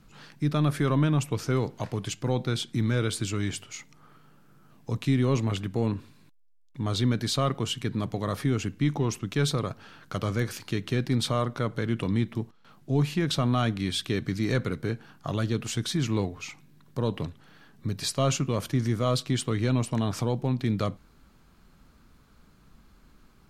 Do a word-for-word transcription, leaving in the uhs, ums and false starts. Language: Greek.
Ήταν αφιερωμένα στο Θεό από τις πρώτες ημέρες της ζωής τους. Ο Κύριος μας λοιπόν, μαζί με τη σάρκωση και την απογραφίωση πίκοος του Καίσαρα, καταδέχθηκε και την σάρκα περί τομή του, όχι εξ ανάγκης και επειδή έπρεπε, αλλά για τους εξής λόγους. Πρώτον, με τη στάση του αυτή διδάσκει στο γένος των ανθρώπων την